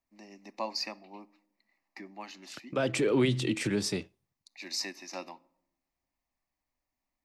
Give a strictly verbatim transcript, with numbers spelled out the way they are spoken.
n'est n'est pas aussi amoureux que moi je le suis. Bah, tu, oui, tu, tu le sais. Je le sais, c'est ça, donc.